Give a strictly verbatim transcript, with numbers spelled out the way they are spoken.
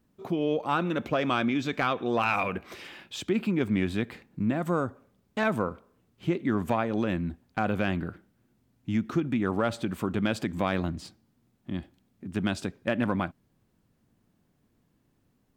cool, I'm going to play my music out loud. Speaking of music, never, ever hit your violin out of anger. You could be arrested for domestic violence. Yeah, domestic, eh, never mind.